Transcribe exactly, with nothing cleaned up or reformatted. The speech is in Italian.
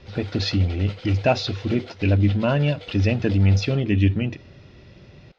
Per un effetto simile, il tasso furetto della Birmania presenta dimensioni leggermente